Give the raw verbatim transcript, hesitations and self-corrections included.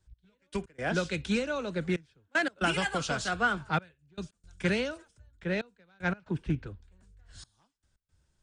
¿Tú creas? ¿Lo que quiero o lo que pienso? Bueno, las dos cosas. cosas va. A ver, yo creo, creo que va a ganar Justito.